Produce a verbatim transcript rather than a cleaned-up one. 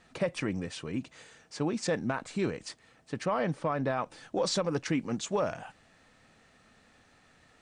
Kettering this week, so we sent Matt Hewitt to try and find out what some of the treatments were.